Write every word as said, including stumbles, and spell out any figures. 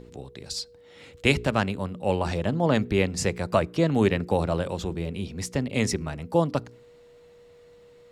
vuotias. Tehtäväni on olla heidän molempien sekä kaikkien muiden kohdalle osuvien ihmisten ensimmäinen kontakti.